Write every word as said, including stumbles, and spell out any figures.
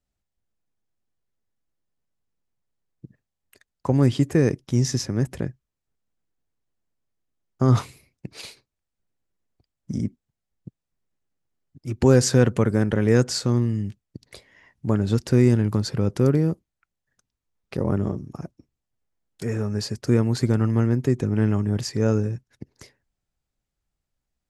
¿Cómo dijiste? ¿quince semestres? Ah, y, y puede ser, porque en realidad son, bueno, yo estoy en el conservatorio, que bueno, a- es donde se estudia música normalmente, y también en la universidad de,